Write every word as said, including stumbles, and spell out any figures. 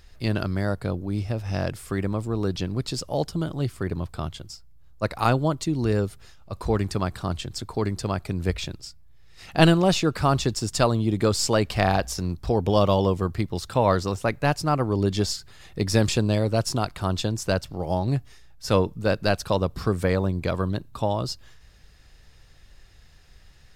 in America, we have had freedom of religion, which is ultimately freedom of conscience. Like, I want to live according to my conscience, according to my convictions. And unless your conscience is telling you to go slay cats and pour blood all over people's cars, it's like, that's not a religious exemption there. That's not conscience. That's wrong. So that that's called a prevailing government cause.